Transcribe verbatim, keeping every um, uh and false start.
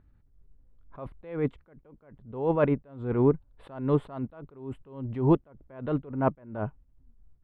ਹਫ਼ਤੇ ਵਿੱਚ ਘੱਟੋ ਘੱਟ ਦੋ ਵਾਰੀ ਤਾਂ ਜ਼ਰੂਰ ਸਾਨੂੰ ਸਾਂਤਾ ਕਰੂਜ਼ ਤੋਂ ਜੂਹੂ ਤੱਕ ਪੈਦਲ ਤੁਰਨਾ ਪੈਂਦਾ।